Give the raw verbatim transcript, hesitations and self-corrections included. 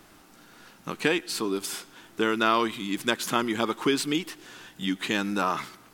Okay, so if there now, if next time you have a quiz meet, you can uh,